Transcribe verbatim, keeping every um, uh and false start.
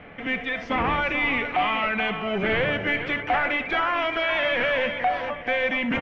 ਵਿੱਚ ਸਾਰੀ ਆਣ ਬੂਹੇ ਵਿੱਚ ਖੜ ਜਾਵੇਂ ਤੇਰੀ